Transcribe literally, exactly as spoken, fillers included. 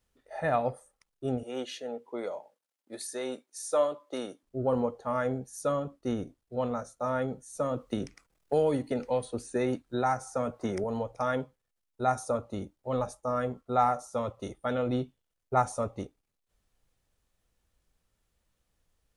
health in Haitian Creole. You say santé one more time, santé one last time, santé. Or you can also say la santé one more time, la santé one last time, la santé. Finally, la santé.